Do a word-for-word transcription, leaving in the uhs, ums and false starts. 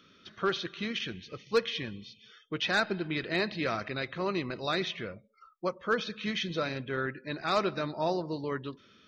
persecutions, afflictions, which happened to me at Antioch and Iconium and Lystra, what persecutions I endured, and out of them all of the Lord delivered.